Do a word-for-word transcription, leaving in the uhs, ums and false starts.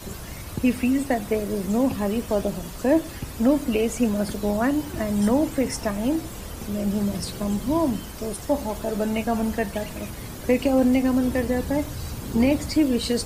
He feels that there is no hurry for the hawker, no place he must go on, and no fixed time when he must come home. तो उसको hawker बनने का मन कर जाता है. फिर क्या बनने का मन कर जाता है? Next he wishes